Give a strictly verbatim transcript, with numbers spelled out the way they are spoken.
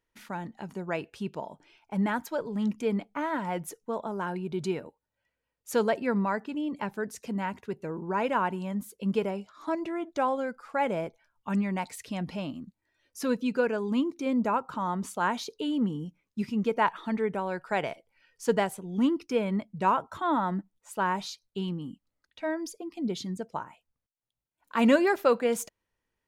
front of the right people. And that's what LinkedIn ads will allow you to do. So let your marketing efforts connect with the right audience and get a one hundred dollars credit on your next campaign. So if you go to linkedin.com slash Amy, you can get that one hundred dollars credit. So that's linkedin.com slash Amy. Terms and conditions apply. I know you're focused